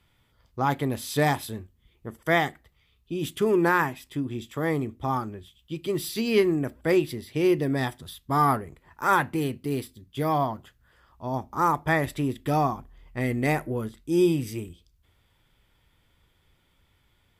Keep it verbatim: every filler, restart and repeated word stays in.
like an assassin. In fact, he's too nice to his training partners. You can see it in the faces hit them after sparring. I did this to George, or I passed his guard, and that was easy.